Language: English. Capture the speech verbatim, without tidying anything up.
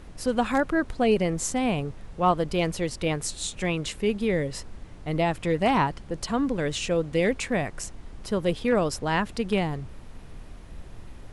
So the harper played and sang, while the dancers danced strange figures. And after that, the tumblers showed their tricks, till the heroes laughed again.